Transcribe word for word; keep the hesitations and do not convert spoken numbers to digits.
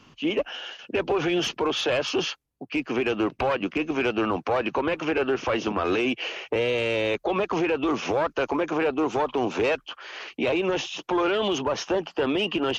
tira, depois vem os processos, o que, que o vereador pode, o que, que o vereador não pode, como é que o vereador faz uma lei, é, como é que o vereador vota, como é que o vereador vota um veto, e aí nós exploramos bastante também que nós